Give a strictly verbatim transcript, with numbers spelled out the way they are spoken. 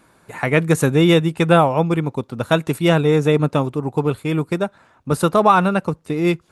حاجات جسدية دي كده عمري ما كنت دخلت فيها، اللي هي زي ما انت ما بتقول ركوب الخيل وكده. بس طبعا انا كنت ايه،